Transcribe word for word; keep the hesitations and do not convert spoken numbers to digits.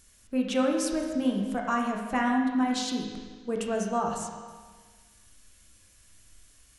Rejoice with me, for I have found my sheep, which was lost.